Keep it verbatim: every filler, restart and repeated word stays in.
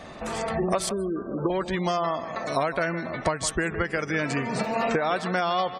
अस दो टीमां हर time participate पे करते हैं जी। तो अज मैं आप